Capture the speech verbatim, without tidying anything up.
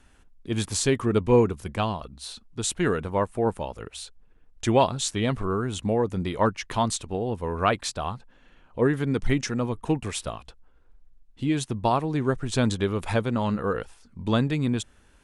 It is the sacred abode of the gods, the spirit of our forefathers. To us, the emperor is more than the arch-constable of a Reichsstadt, or even the patron of a Kulturstadt. He is the bodily representative of heaven on earth, blending in his